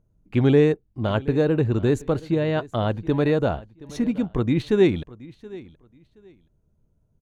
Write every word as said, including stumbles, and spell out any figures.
സിക്കിമിലെ നാട്ടുകാരുടെ ഹൃദയസ്പർശിയായ ആതിഥ്യമര്യാദ ശരിക്കും പ്രതീക്ഷിച്ചതേയില്ല.